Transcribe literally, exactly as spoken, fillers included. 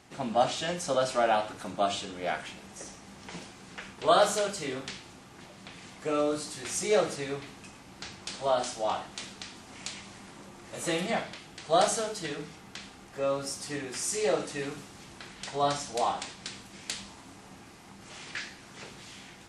combustion, so let's write out the combustion reactions. Plus O two goes to C O two plus water. And same here. Plus O two goes to C O two plus water.